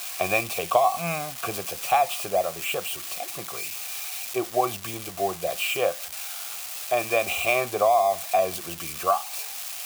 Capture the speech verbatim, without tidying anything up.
and then take off because mm. it's attached to that other ship. So technically, it was beamed aboard that ship and then handed off as it was being dropped.